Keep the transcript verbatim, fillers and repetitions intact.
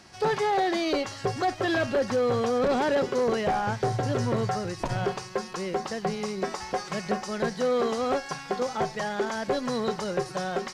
तुझे मतलब जो हर पोया मोह विछा बेचरी नंढपण जो तो आ प्यार मोह विछा